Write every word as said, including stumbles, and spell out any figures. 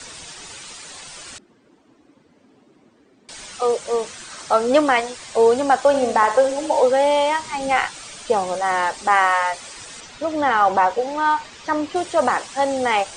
Ừ, ừ. Ờ, nhưng mà ừ, nhưng mà tôi nhìn bà tôi ngưỡng mộ ghê á Thanh ạ. Kiểu là bà lúc nào bà cũng ờ, chăm chút cho bản thân này,